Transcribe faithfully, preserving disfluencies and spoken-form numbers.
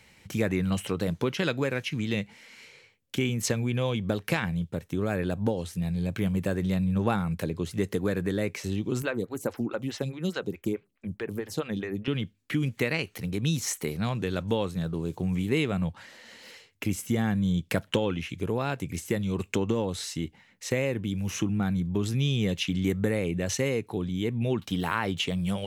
del nostro tempo. C'è la guerra civile che insanguinò i Balcani, in particolare la Bosnia, nella prima metà degli anni novanta, le cosiddette guerre dell'ex Jugoslavia. Questa fu la più sanguinosa perché imperversò nelle regioni più interetniche, miste, no? della Bosnia, dove convivevano cristiani cattolici croati, cristiani ortodossi serbi, musulmani bosniaci, gli ebrei da secoli e molti laici, agnostici,